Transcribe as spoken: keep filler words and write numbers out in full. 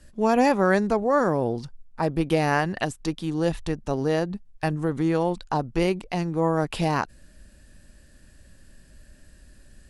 "Whatever in the world?" I began as Dickie lifted the lid and revealed a big Angora cat.